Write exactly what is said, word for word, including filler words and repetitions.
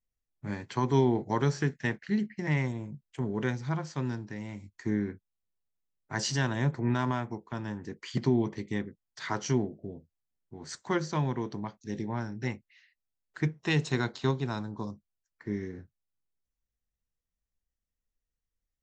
네, 저도 어렸을 때 필리핀에 좀 오래 살았었는데, 그, 아시잖아요? 동남아 국가는 이제 비도 되게 자주 오고, 뭐 스콜성으로도 막 내리고 하는데, 그때 제가 기억이 나는 건, 그,